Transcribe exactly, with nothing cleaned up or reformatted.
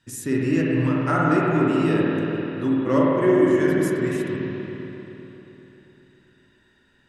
Seria uma alegoria do próprio Jesus Cristo.